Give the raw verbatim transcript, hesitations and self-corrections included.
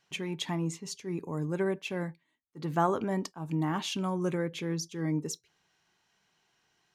century Chinese history or literature, the development of national literatures during this period,